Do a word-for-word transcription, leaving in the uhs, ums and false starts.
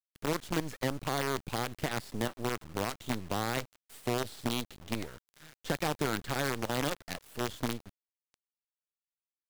Sportsman's Empire Podcast Network, brought to you by Full Sneak Gear. Check out their entire lineup at full sneak